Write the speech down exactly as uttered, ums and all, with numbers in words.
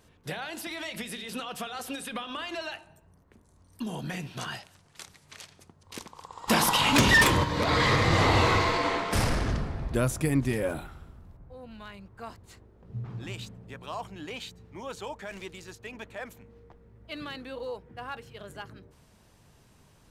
Der einzige Weg, wie Sie diesen Ort verlassen, ist über meine Le... Moment mal. Das kennt ich. Das kennt er. Oh mein Gott. Licht. Wir brauchen Licht. Nur so können wir dieses Ding bekämpfen. In mein Büro. Da habe ich Ihre Sachen.